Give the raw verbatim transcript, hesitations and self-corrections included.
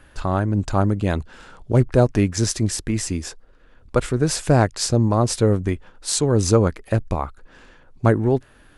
time and time again, wiped out the existing species. But for this fact, some monster of the Saurozoic epoch might rule